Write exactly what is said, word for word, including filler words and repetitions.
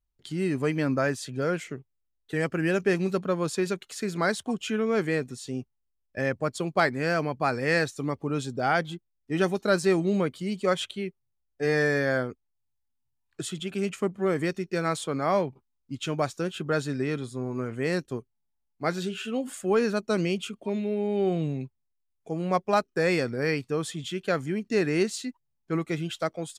aqui, vou emendar esse gancho, que a minha primeira pergunta para vocês é o que vocês mais curtiram no evento, assim. É, pode ser um painel, uma palestra, uma curiosidade. Eu já vou trazer uma aqui que eu acho que é, eu senti que a gente foi para um evento internacional e tinham bastante brasileiros no, no evento, mas a gente não foi exatamente como, como uma plateia, né? Então eu senti que havia um interesse pelo que a gente está construindo